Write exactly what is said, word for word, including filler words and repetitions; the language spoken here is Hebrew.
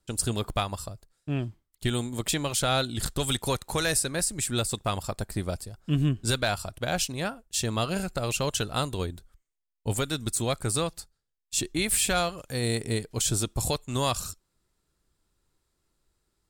שהם צריכים רק פעם אחת. כאילו, מבקשים הרשאה לכתוב ולקרוא את כל ה-אס אם אסים בשביל לעשות פעם אחת אקטיבציה. זה בעיה אחת. בעיה שנייה, שמערכת ההרשאות של אנדרואיד עובדת בצורה כזאת, שאי אפשר, או שזה פחות נוח,